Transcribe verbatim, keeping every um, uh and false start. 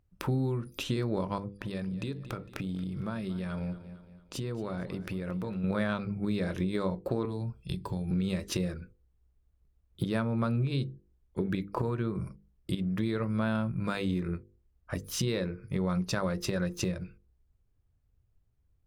pur tye woko pien dit pa pii ma iyamo tye wa i pyera abongwen wi aryo kulu i kom mia acel. Yamo mangic obi kodo i diro ma mail acel i wang cawa acel acel.